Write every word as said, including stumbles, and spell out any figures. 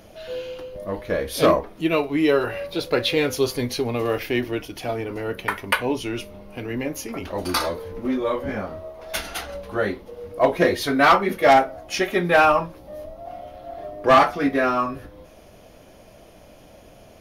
Okay, so... And, you know, we are, just by chance, listening to one of our favorite Italian-American composers, Henry Mancini. Oh, we love, we love him. Great. Okay, so now we've got chicken down, broccoli down,